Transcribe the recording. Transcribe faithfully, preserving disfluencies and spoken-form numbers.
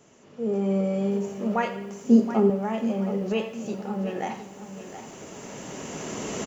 is white seat on the right and a red seat on the left.